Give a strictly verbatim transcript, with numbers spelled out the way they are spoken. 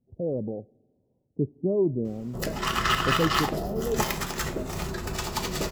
parable to show them that they should always